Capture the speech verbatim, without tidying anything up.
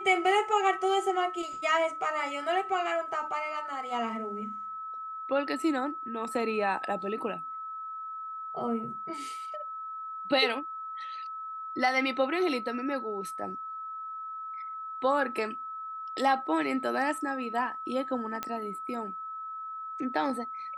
en vez de pagar todo ese maquillaje para ellos, no le pagaron taparle la nariz a la rubia. Porque si no, no sería la película. Obvio. Pero la de Mi Pobre Angelito a mí me gusta porque la ponen todas las Navidades y es como una tradición. Entonces,